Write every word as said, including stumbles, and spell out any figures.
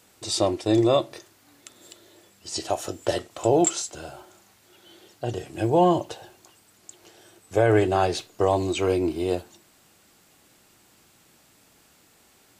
To something, look. Is it off a bedpost? Uh, I don't know what. Very nice bronze ring here.